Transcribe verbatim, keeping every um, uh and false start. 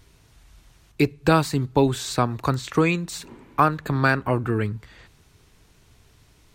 It does impose some constraints on command ordering.